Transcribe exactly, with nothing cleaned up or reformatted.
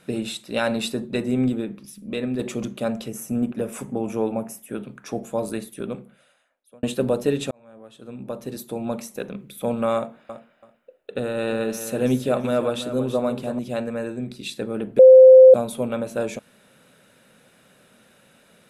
değişti. Yani işte dediğim gibi benim de çocukken kesinlikle futbolcu olmak istiyordum. Çok fazla istiyordum. Sonra işte bateri çalmaya başladım. Baterist olmak istedim. Sonra eee, seramik yapmaya başladığım zaman kendi kendime dedim ki işte böyle beşten sonra mesela şu